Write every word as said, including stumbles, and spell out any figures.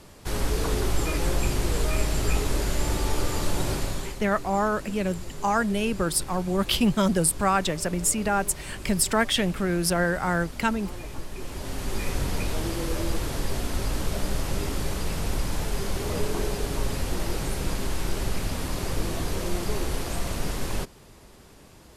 There are, you know, our neighbors are working on those projects. I mean, C DOT's construction crews are, are coming.